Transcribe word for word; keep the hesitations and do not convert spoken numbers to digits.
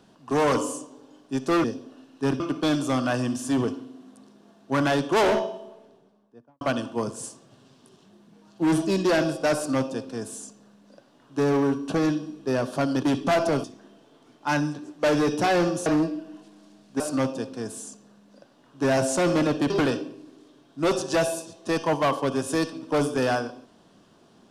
grows. He told me the report depends on Ahimsiwe. When I go, the company goes. With Indians, that's not the case. They will train their family, part of it. And by the time, that's not the case. There are so many people, not just take over for the sake because they are